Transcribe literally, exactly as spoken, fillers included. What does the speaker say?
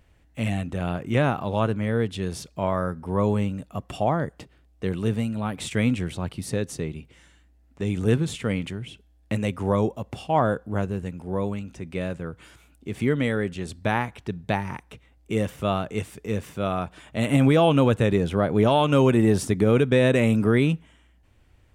And uh, yeah, a lot of marriages are growing apart. They're living like strangers, like you said, Sadie. They live as strangers, and they grow apart rather than growing together. If your marriage is back to back, if uh, if if uh, and, and we all know what that is, right? We all know what it is to go to bed angry